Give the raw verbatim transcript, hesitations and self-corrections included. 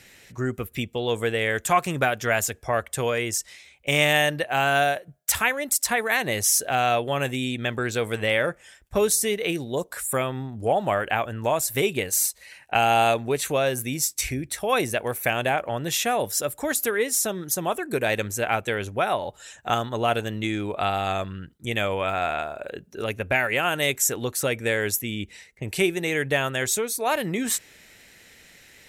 group of people over there talking about Jurassic Park toys. And uh, Tyrant Tyrannus, uh, one of the members over there, posted a look from Walmart out in Las Vegas, uh, which was these two toys that were found out on the shelves. Of course, there is some some other good items out there as well. Um, a lot of the new, um, you know, uh, like the Baryonyx. It looks like there's the Concavenator down there. So there's a lot of new stuff